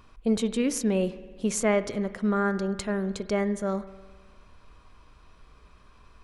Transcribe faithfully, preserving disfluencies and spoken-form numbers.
"Introduce me," he said in a commanding tone to Denzil.